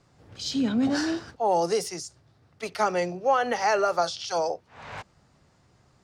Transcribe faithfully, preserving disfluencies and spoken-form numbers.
Is she younger than me? Oh, this is becoming one hell of a show.